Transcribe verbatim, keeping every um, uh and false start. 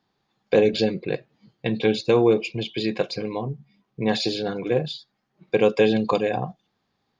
Per exemple, entre els deu webs més visitats del món, n'hi ha sis en anglès, però tres en coreà.